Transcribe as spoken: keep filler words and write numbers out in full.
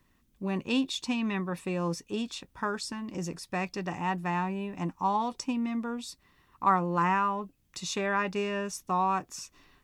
When each team member feels each person is expected to add value and all team members are allowed to share ideas, thoughts,